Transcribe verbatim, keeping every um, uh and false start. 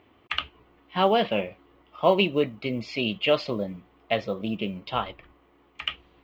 However, Hollywood didn't see Jocelyn as a leading type.